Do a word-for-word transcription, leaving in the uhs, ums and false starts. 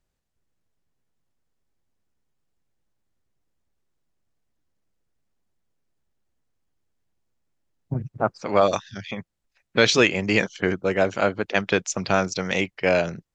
That's well, I mean, especially Indian food. Like I've I've attempted sometimes to make um